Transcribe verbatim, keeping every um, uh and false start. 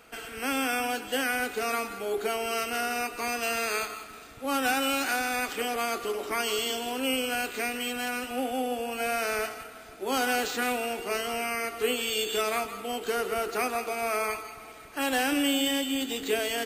ما ودعك ربك وما قلى وللآخرة خير لك من الأولى ولسوف يعطيك ربك فترضى ألم يجدك